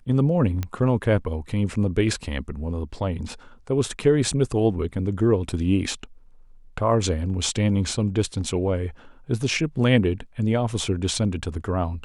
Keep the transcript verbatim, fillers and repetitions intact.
In the morning, Colonel Capo came from the base camp in one of the planes that was to carry Smith Oldwick and the girl to the east. Tarzan was standing some distance away as the ship landed and the officer descended to the ground.